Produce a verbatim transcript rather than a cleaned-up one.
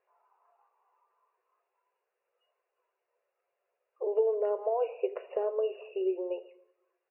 Луномосик самый сильный.